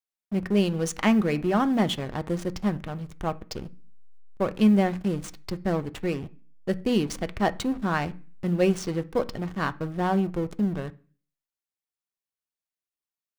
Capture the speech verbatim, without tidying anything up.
McLean was angry beyond measure at this attempt on his property, for in their haste to fell the tree, the thieves had cut too high and wasted a foot and a half of valuable timber.